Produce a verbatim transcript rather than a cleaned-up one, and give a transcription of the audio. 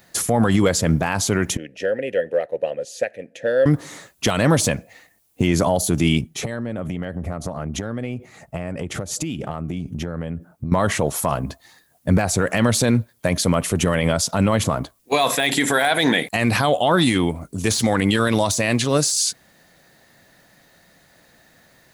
former U S ambassador to Germany during Barack Obama's second term, John Emerson. He is also the chairman of the American Council on Germany and a trustee on the German Marshall Fund. Ambassador Emerson, thanks so much for joining us on Neuschland. Well, thank you for having me. And how are you this morning? You're in Los Angeles.